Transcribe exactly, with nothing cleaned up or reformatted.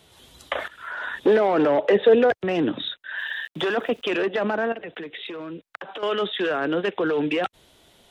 No, no, eso es lo de menos. Yo lo que quiero es llamar a la reflexión a todos los ciudadanos de Colombia